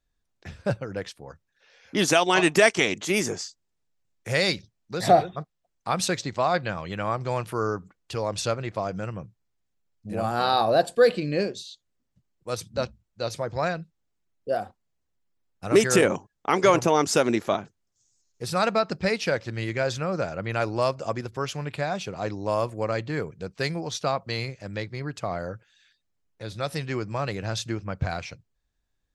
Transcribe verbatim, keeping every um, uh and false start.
or next four. You just outlined a decade. Jesus. Hey, listen, I'm, I'm sixty-five now. You know, I'm going for till I'm seventy-five minimum. Wow. Know? That's breaking news. That's, that, that's my plan. Yeah. I don't Me care. too. I'm going till I'm seventy-five. It's not about the paycheck to me. You guys know that. I mean, I love, I'll be the first one to cash it. I love what I do. The thing that will stop me and make me retire has nothing to do with money. It has to do with my passion.